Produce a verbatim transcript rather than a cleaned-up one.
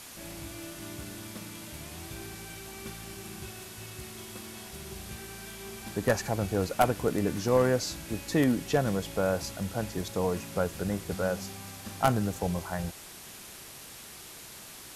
The guest cabin feels adequately luxurious, with two generous berths and plenty of storage both beneath the berths and in the form of hang.